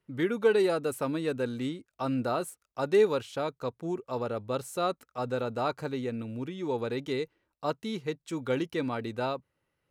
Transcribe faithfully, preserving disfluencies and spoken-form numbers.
ಬಿಡುಗಡೆಯಾದ ಸಮಯದಲ್ಲಿ, ಅಂದಾಜ್, ಅದೇ ವರ್ಷ ಕಪೂರ್ ಅವರ ಬರ್ಸಾತ್ ಅದರ ದಾಖಲೆಯನ್ನು ಮುರಿಯುವವರೆಗೆ ಅತಿ ಹೆಚ್ಚು ಗಳಿಕೆ ಮಾಡಿದ